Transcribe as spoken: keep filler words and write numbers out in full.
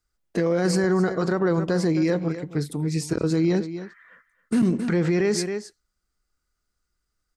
Te voy a hacer una otra pregunta seguida porque pues tú me hiciste dos seguidas. ¿Prefieres